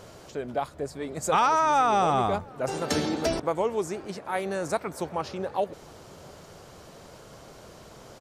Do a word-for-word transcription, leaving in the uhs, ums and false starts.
Im Dach, deswegen ist das ah. ein bisschen das ist natürlich. Bei Volvo sehe ich eine Sattelzugmaschine auch